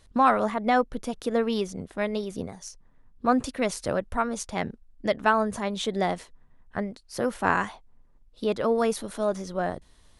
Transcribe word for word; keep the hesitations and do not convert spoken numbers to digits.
Morrel had no particular reason for uneasiness. Monte Cristo had promised him that Valentine should live, and so far he had always fulfilled his word.